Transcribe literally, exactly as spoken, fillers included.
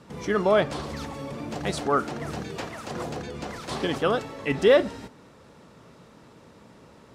Shoot him, boy. Nice work. Gonna kill it? It did?